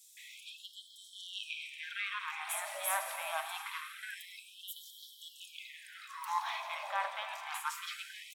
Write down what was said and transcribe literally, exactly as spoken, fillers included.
El cartel de